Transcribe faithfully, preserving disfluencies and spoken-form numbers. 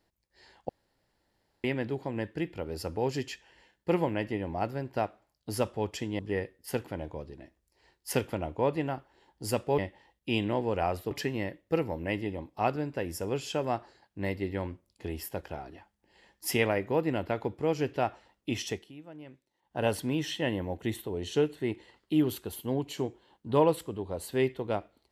Vrijeme duhovne priprave za Božić prvom nedjeljom adventa započinje crkvene godine. Crkvena godina započinje i novo razdoblje prvom nedjeljom adventa i završava nedjeljom Krista kralja. Cijela je godina tako prožeta iščekivanjem, razmišljanjem o Kristovoj žrtvi i uskrsnuću, dolasku Duha Svetoga,